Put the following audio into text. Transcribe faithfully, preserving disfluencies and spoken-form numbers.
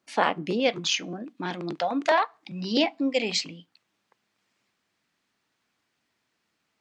faak bearen sjoen, mar oant dan ta nea in grizzly.